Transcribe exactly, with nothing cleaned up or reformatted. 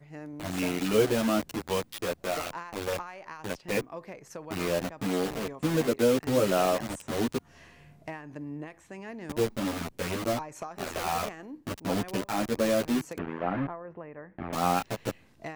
אני לא יודע מה התשובות שאתה הולך לתת, כי אנחנו רוצים לדבר פה על המשמעות And the next thing I knew, I saw his face again when I woke up six hours later.